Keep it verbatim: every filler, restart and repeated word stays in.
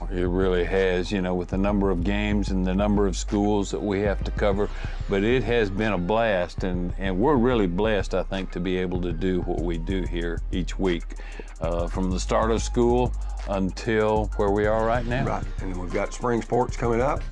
It really has, you know, with the number of games and the number of schools that we have to cover. But it has been a blast, and, and we're really blessed, I think, to be able to do what we do here each week, uh, from the start of school until where we are right now. Right, and we've got spring sports coming up.